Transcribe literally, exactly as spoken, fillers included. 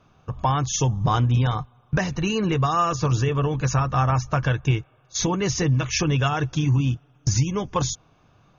पांच सौ बांदियां बेहतरीन लिबास और जेवरों के साथ आरास्ता करके सोने से नक्शो निगार की हुई जीनों पर